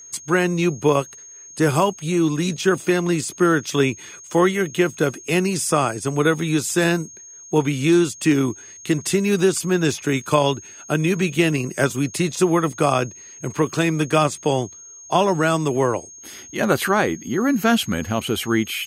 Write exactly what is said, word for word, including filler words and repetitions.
brand new book to help you lead your family spiritually for your gift of any size. And whatever you send will be used to continue this ministry called A New Beginning as we teach the Word of God and proclaim the gospel all around the world. Yeah, that's right. Your investment helps us reach